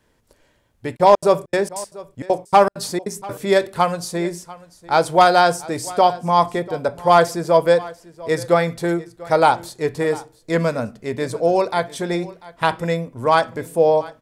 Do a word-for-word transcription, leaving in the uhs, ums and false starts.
Because of this, your currencies, the fiat currencies, as well as the stock market and the prices of it, is going to collapse. It is imminent. It is all actually happening right before